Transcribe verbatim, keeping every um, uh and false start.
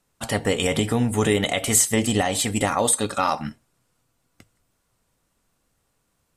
Nach der Beerdigung wurde in Ettiswil die Leiche wieder ausgegraben.